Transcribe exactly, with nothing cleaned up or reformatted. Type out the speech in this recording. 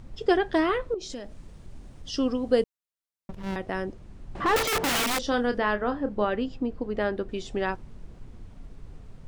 کی داره غرق میشه. شروع به کردند. هرچند پایانشان را در راه باریک میکوبیدند و پیش میرفت.